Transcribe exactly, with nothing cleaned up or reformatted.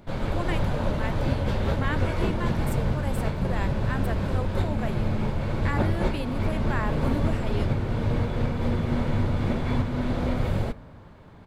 गनायथाव नङा दि माबोरै माखासे फरायसाफोरा आनजादफोराव थगायो आरो बेनिफ्राय बारग'नोबो हायो।